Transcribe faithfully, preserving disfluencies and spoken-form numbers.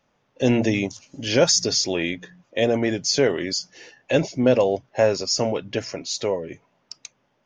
In the "Justice League" animated series, Nth Metal has a somewhat different story.